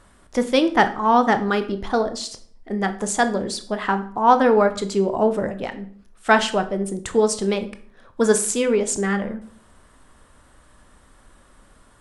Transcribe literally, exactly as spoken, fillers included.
To think that all that might be pillaged, and that the settlers would have all their work to do over again, fresh weapons and tools to make, was a serious matter.